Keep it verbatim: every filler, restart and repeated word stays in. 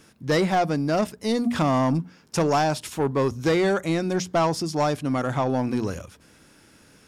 they have enough income to last for both their and their spouse's life, no matter how long they live.